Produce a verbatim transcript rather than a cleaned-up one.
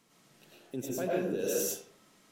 In spite of this,